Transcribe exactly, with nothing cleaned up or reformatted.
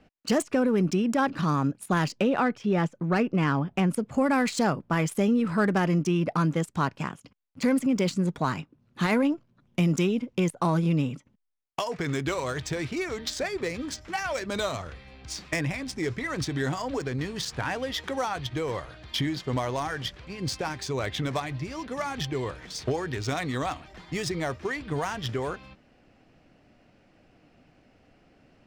Just go to Indeed.com slash ARTS right now and support our show by saying you heard about Indeed on this podcast. Terms and conditions apply. Hiring? Indeed is all you need. Open the door to huge savings now at Menards. Enhance the appearance of your home with a new stylish garage door. Choose from our large, in-stock selection of ideal garage doors or design your own using our free garage door